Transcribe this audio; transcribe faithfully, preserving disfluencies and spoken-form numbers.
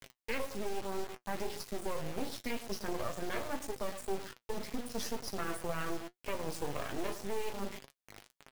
Deswegen halte ich es für sehr wichtig, sich damit auseinanderzusetzen und Hitzeschutzmaßnahmen kennenzulernen. Deswegen